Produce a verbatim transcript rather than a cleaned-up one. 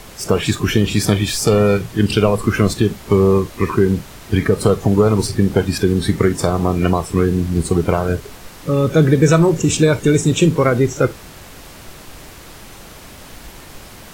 starší, zkušenější, snažíš se jim předávat zkušenosti, trošku jim říkat, co jak funguje, nebo se tím každý stejně musí projít sám a nemá co jim něco vyprávět? Uh, tak kdyby za mnou přišli a chtěli s něčím poradit, tak